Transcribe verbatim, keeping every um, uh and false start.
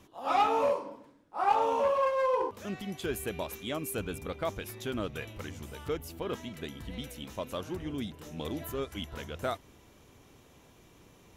În timp ce Sebastian se dezbrăca pe scenă de prejudecăți, fără pic de inhibiții în fața juriului, Măruță îi pregătea